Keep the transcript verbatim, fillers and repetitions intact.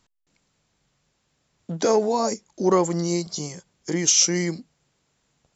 давай уравнение решим